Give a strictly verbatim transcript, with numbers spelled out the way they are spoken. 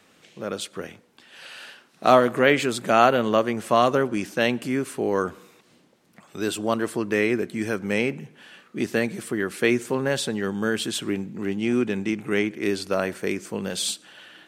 Let us pray. Our gracious God and loving Father, we thank you for this wonderful day that you have made. We thank you for your faithfulness and your mercies re- renewed. Indeed, great is thy faithfulness.